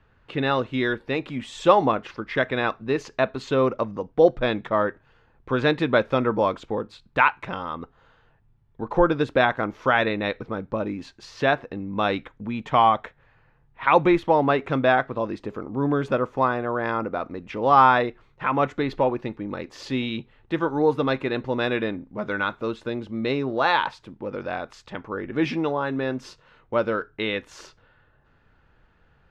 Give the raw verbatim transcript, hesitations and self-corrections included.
Cannell here. Thank you so much for checking out this episode of the Bullpen Cart, presented by Thunder Blog Sports dot com. Recorded this back on Friday night with my buddies Seth and Mike. We talk how baseball might come back with all these different rumors that are flying around about mid-July, how much baseball we think we might see, different rules that might get implemented, and whether or not those things may last, whether that's temporary division alignments, whether it's